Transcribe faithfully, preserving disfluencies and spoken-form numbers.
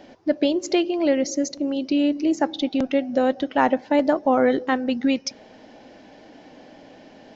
The painstaking lyricist immediately substituted the to clarify the aural ambiguity.